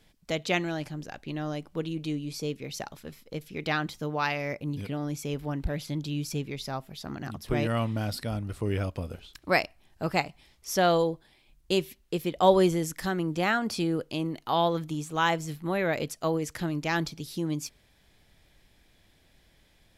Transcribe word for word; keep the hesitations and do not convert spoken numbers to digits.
that generally comes up, you know, like, what do you do? You save yourself. If if you're down to the wire and you yep. can only save one person, do you save yourself or someone else, you put right? your own mask on before you help others. Right. Okay. So if if it always is coming down to, in all of these lives of Moira, it's always coming down to the humans.